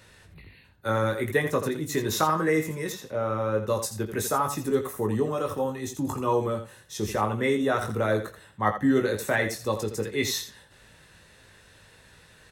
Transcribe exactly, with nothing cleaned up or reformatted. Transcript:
Uh, ik denk dat er iets in de samenleving is, uh, dat de prestatiedruk voor de jongeren gewoon is toegenomen, sociale media gebruik, maar puur het feit dat het er is,